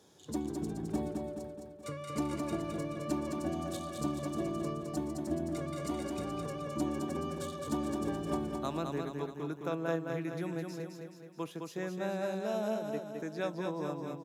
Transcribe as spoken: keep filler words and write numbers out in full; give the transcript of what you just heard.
আমাদের বকুল তলায় ভিড় জমেছে, বসেছে মেলা, দেখতে যাব আমি।